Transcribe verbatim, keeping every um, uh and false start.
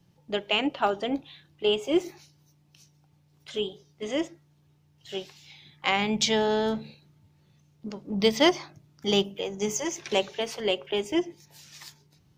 The ten thousand place is three. This is three. And uh, this is leg place. This is leg place. So leg place is